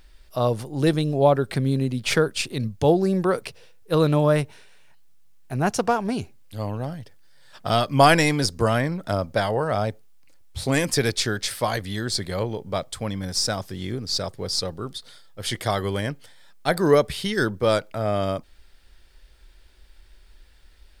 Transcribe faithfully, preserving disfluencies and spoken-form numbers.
of Living Water Community Church in Bolingbrook, Illinois. And that's about me. All right. Uh, my name is Brian uh, Bauer. I planted a church five years ago, about twenty minutes south of you in the southwest suburbs of Chicagoland. I grew up here, but uh,